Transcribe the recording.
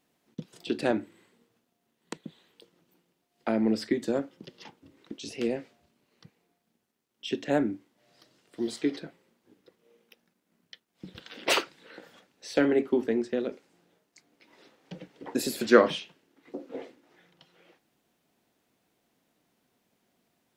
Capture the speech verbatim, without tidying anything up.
Je t'aime. I'm on a scooter, which is here. Je t'aime from a scooter. So many cool things here, look. This is for Josh.